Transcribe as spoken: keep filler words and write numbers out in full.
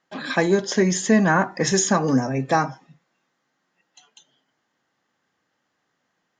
Jaiotze izena ezezaguna baita.